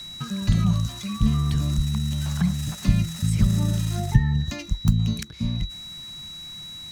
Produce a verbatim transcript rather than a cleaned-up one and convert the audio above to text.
trois, deux, un, zéro.